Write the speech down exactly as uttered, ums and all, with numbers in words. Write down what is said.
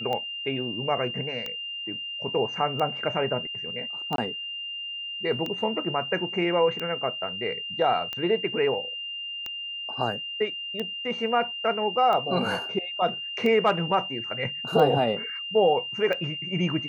のっていう馬がいてねっていうことを散々聞かされたんですよね。はい。で、僕、その時全く競馬を知らなかったんで、じゃあ、連れてってくれよ。はい。って言ってしまったのが、もう競馬、競馬沼っていうんですかね。はいはい。もう、それが入り口